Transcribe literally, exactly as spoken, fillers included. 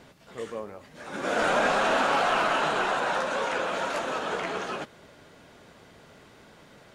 Pro bono.